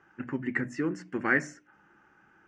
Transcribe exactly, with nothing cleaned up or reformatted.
Publikationsbeweis